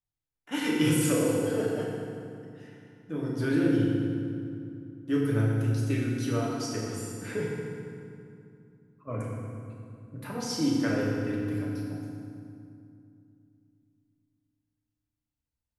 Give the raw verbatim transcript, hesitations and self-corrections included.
いや、そう。でも徐々に良くなってきてる気はしてます。はい。楽しいからやってるって感じかも。